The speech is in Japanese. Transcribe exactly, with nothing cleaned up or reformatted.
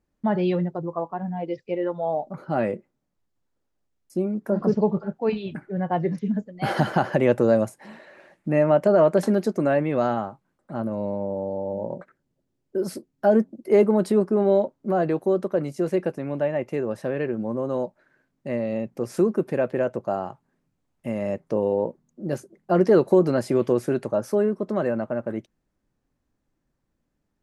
まで良いのかどうかわからないですけれども、はい。人格、なんかすごくかっこいいような感じがしますね。ありがとうございます。ね、まあ、ただ私のちょっと悩みは、あのーすある、英語も中国語も、まあ、旅行とか日常生活に問題ない程度は喋れるものの、えーっと、すごくペラペラとか、えーっと、じゃあある程度高度な仕事をするとか、そういうことまではなかなかでき